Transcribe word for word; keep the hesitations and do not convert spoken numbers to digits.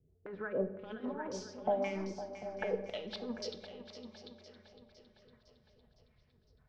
is right in front of us, and it, it